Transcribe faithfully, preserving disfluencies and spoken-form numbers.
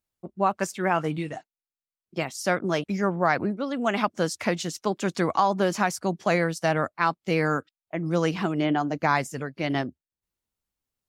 Walk us through how they do that. Yes, certainly. You're right. We really want to help those coaches filter through all those high school players that are out there and really hone in on the guys that are going to